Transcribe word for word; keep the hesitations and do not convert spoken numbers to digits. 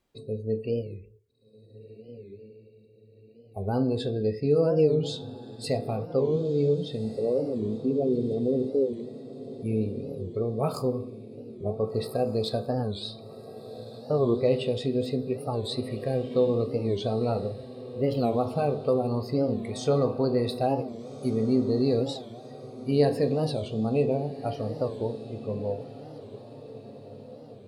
Estás de pie. Adán desobedeció a Dios, se apartó de Dios, entró en la mentira y en la muerte y entró bajo la potestad de Satanás. Todo lo que ha hecho ha sido siempre falsificar todo lo que Dios ha hablado, deslavazar toda noción que solo puede estar y venir de Dios y hacerlas a su manera, a su antojo y como